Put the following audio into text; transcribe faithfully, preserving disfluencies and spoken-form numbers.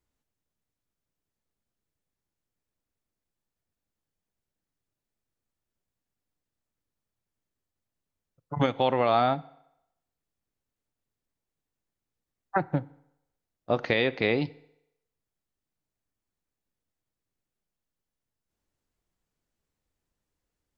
Mejor, ¿verdad? Ok, ok.